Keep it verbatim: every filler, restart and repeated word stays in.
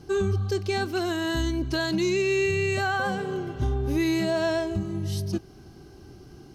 Porque que a ventania vieste